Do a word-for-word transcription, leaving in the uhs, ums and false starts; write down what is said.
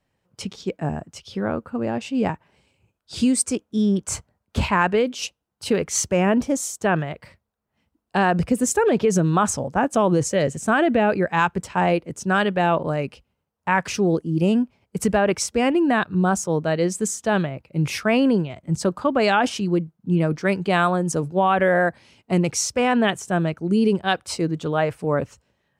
Taki, uh, Takiro Kobayashi, yeah. He used to eat cabbage to expand his stomach uh, because the stomach is a muscle. That's all this is. It's not about your appetite. It's not about like actual eating. It's about expanding that muscle that is the stomach and training it. And so Kobayashi would, you know, drink gallons of water and expand that stomach leading up to the July fourth